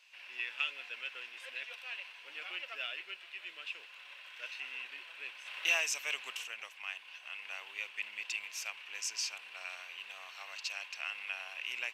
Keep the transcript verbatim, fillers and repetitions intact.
he hung the medal in his neck. When you're going there, are you going to give him a show that he raves? Yeah, he's a very good friend of mine, and uh, we have been meeting in some places and uh, you know, have a chat, and uh, he like